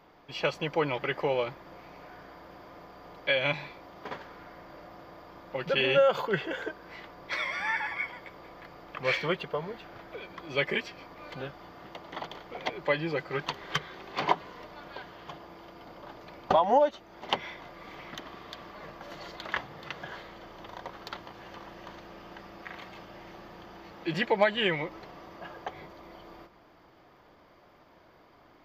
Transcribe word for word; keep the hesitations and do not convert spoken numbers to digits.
Сейчас не понял прикола. Э. Окей. Да нахуй. Может выйти помочь? Закрыть? Да. Пойди закрой. Помочь? Иди помоги ему.